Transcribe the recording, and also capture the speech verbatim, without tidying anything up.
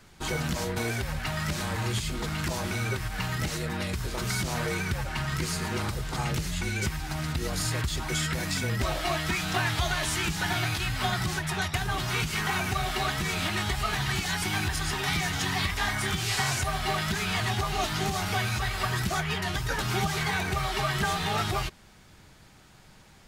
Your motive, and I wish you would call me by your name, cause I'm sorry. This is not apology. You are such a distraction. World War Three, plant all that seed, but I'ma keep on moving till I got no peace in that World War Three. And then definitely I see the missiles in the air, should I got to in that World War Three. And then World War Four, fight, fight, when it's party, and then liquor to pour in that World War no more.